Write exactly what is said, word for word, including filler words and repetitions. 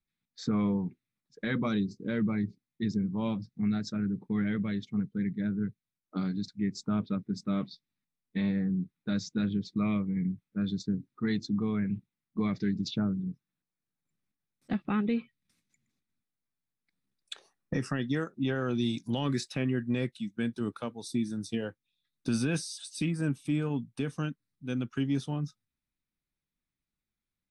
So everybody's everybody is involved on that side of the court. Everybody's trying to play together, uh, just to get stops after stops, and that's that's just love, and that's just a great to go and go after these challenges. Stefandi? Hey Frank, you're you're the longest tenured Knick. You've been through a couple seasons here. Does this season feel different than the previous ones?